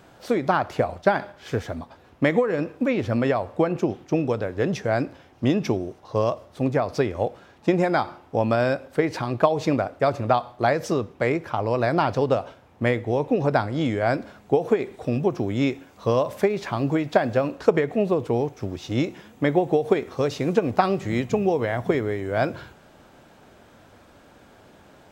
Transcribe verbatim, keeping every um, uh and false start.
最大挑战是什么？美国人为什么要关注中国的人权、民主和宗教自由？今天呢，我们非常高兴地邀请到来自北卡罗来纳州的美国共和党议员、国会恐怖主义和非常规战争特别工作组主席、美国国会和行政当局中国委员会委员